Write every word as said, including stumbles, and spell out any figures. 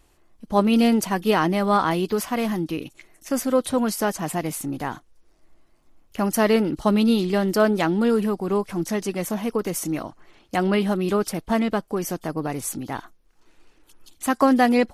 범인은 자기 아내와 아이도 살해한 뒤 스스로 총을 쏴 자살했습니다. 경찰은 범인이 일 년 전 약물 의혹으로 경찰직에서 해고됐으며 약물 혐의로 재판을 받고 있었다고 말했습니다. 사건 당일